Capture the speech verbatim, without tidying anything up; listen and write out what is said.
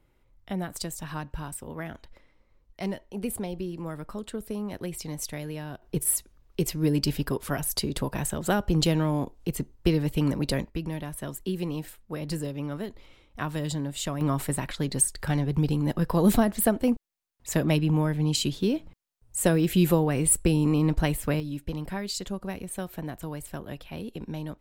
And that's just a hard pass all round. And this may be more of a cultural thing, at least in Australia. It's it's really difficult for us to talk ourselves up. In general, it's a bit of a thing that we don't big note ourselves, even if we're deserving of it. Our version of showing off is actually just kind of admitting that we're qualified for something. So it may be more of an issue here. So if you've always been in a place where you've been encouraged to talk about yourself and that's always felt okay, it may not